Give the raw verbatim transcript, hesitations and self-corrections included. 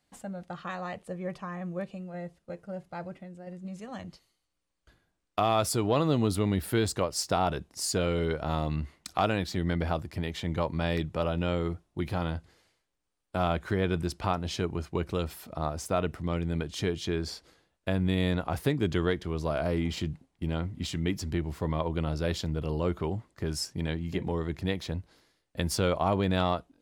some of the highlights of your time working with Wycliffe Bible Translators New Zealand? Uh, so one of them was when we first got started. So um, I don't actually remember how the connection got made, but I know we kind of uh, created this partnership with Wycliffe, uh, started promoting them at churches. And then I think the director was like, hey, you should, you know, you should meet some people from our organization that are local because, you know, you get more of a connection. And so I went out